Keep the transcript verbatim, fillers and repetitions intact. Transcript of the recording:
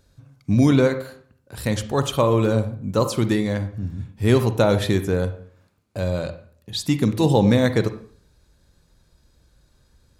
moeilijk, geen sportscholen, dat soort dingen. Mm-hmm. Heel veel thuis zitten. Uh, stiekem toch al merken dat